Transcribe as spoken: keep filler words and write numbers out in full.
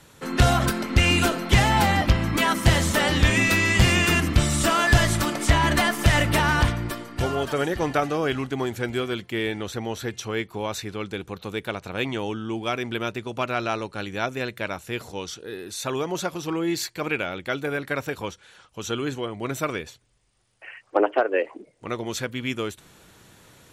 Como te venía contando, el último incendio del que nos hemos hecho eco ha sido el del puerto de Calatraveño, un lugar emblemático para la localidad de Alcaracejos. Eh, saludamos a José Luis Cabrera, alcalde de Alcaracejos. José Luis, bu- buenas tardes. Buenas tardes. Bueno, ¿cómo se ha vivido esto?